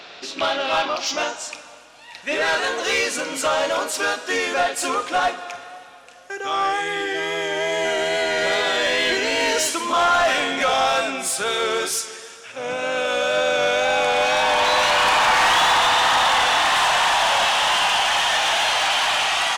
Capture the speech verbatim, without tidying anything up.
Ich meine Reim auf Schmerz. Wir werden Riesen sein, uns wird die Welt zu klein. Dein ist mein ganzes